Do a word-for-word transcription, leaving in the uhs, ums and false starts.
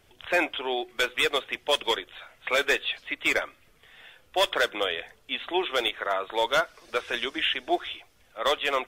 Centru bezbjednosti Podgorica sljedeće, citiram: potrebno je iz službenih razloga da se Ljubiši Buhi, rođenom